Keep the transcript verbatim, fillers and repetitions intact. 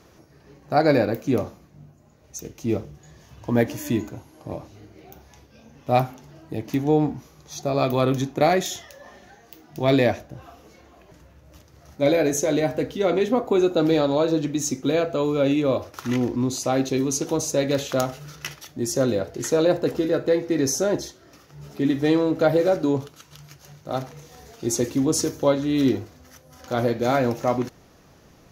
Tá, galera? Aqui, ó. Esse aqui, ó. Como é que fica, ó. Tá? E aqui vou instalar agora o de trás, o alerta. Galera, esse alerta aqui, ó, a mesma coisa também, ó, na loja de bicicleta ou aí, ó, no, no site aí você consegue achar esse alerta. Esse alerta aqui, ele é até interessante, porque ele vem um carregador, tá? Esse aqui você pode carregar, é um cabo